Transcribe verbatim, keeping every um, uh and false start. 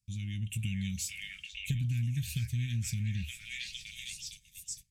تو دنیاست که به دلیل خطای انسانی رخ